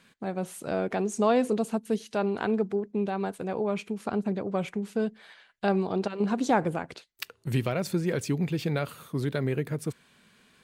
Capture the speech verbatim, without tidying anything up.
mal was äh, ganz Neues. Und das hat sich dann angeboten, damals in der Oberstufe, Anfang der Oberstufe. Ähm, und dann habe ich ja gesagt. Wie war das für Sie als Jugendliche nach Südamerika zu fahren?